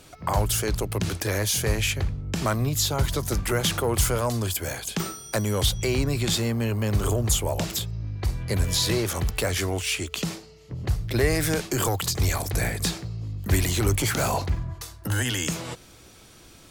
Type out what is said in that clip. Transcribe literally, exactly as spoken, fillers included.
outfit op het bedrijfsfeestje, maar niet zag dat de dresscode veranderd werd en u als enige zeemeermin rondzwalpt in een zee van casual chic. Het leven rokt niet altijd. Willy gelukkig wel. Willy.